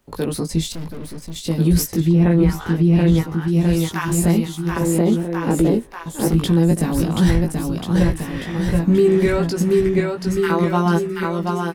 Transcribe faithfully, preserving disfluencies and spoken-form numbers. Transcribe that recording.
ktorú som si ešte, ktorú som si ešte just vyhrňala, vyhrňala, vyhrňala, asi, asi, aby som čo najviac zaujala, čo najviac zaujala. Mean Girl, just Mean Girl, just Mean Girl, halovala, halovala.